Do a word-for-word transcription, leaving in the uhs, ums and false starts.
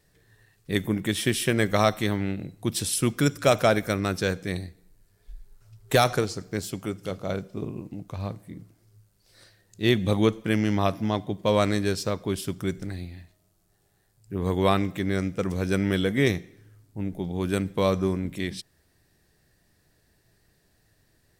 एक उनके शिष्य ने कहा कि हम कुछ सुकृत का कार्य करना चाहते हैं, क्या कर सकते हैं सुकृत का कार्य? तो कहा कि एक भगवत प्रेमी महात्मा को पवाने जैसा कोई सुकृत नहीं है। जो भगवान के निरंतर भजन में लगे, उनको भोजन पवा दो, उनके